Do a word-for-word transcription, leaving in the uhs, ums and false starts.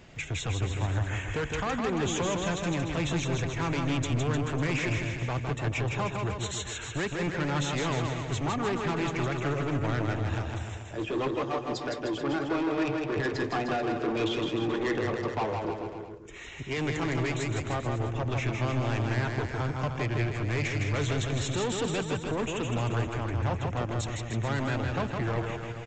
Facilities Fire. They're targeting the soil testing in places where the county needs more information about potential health risks. Rick Encarnacion is Monterey County's Director of Environmental Health. As your local health inspectors, we're not going away. We're here to find out information, and we're here to help the follow-up. In the coming weeks, the department will publish an online map with updated information. Residents can still submit reports to the Monterey County Health Department's Environmental Health Bureau